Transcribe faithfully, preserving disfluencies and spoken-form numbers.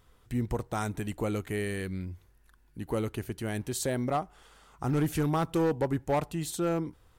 più importante di quello che, di quello che effettivamente sembra. Hanno rifirmato Bobby Portis